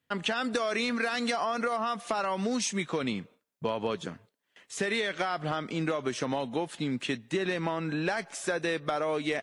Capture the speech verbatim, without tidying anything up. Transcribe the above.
کم کم داریم رنگ آن را هم فراموش می‌کنیم. بابا جان، سری قبل هم این را به شما گفتیم که دلمان لک زده برای